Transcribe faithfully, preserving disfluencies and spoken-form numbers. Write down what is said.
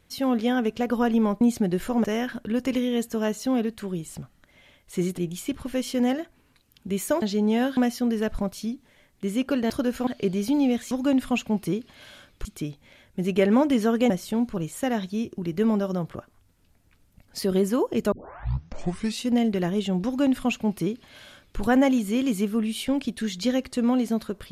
en lien avec l'agroalimentaire de Formentère, l'hôtellerie-restauration et le tourisme. Ces des lycées professionnels, des centres d'ingénieurs, formation des apprentis, des écoles d'intro de formation et des universités Bourgogne-Franche-Comté, mais également des organisations pour les salariés ou les demandeurs d'emploi. Ce réseau est en professionnel de la région Bourgogne-Franche-Comté pour analyser les évolutions qui touchent directement les entreprises.